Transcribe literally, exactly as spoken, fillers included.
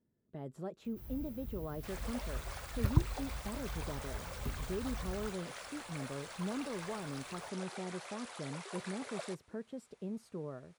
Beds let you individualize your comfort, so you sleep better together. J D Power ranks Sleep Number number one in customer satisfaction with mattresses purchased in-store.